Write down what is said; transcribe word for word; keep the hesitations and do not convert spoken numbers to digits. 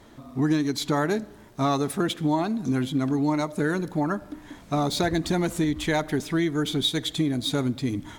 We're going to get started. Uh, the first one, and there's number one up there in the corner, uh, Second Timothy chapter three, verses sixteen and seventeen.